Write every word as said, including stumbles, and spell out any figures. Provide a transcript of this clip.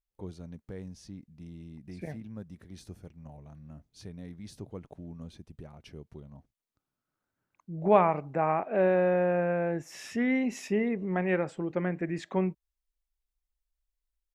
cosa ne pensi di- dei Sì. film di Christopher Nolan, se ne hai visto qualcuno, se ti piace oppure no. Guarda, eh, sì, sì, in maniera assolutamente discontinua.